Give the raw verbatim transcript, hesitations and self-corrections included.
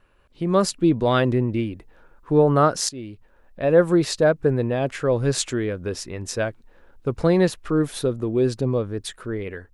He must be blind indeed, who will not see, at every step in the natural history of this insect, the plainest proofs of the wisdom of its creator.